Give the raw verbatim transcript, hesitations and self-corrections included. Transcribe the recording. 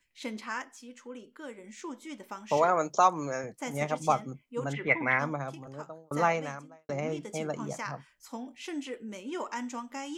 审查及处理个人数据的方式。在此之前，有指控 TikTok 在未经同意的情况下，从甚至没有安装该页